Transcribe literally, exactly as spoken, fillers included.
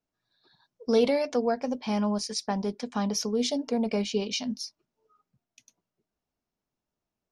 Later, the work of the panel was suspended to find a solution through negotiations.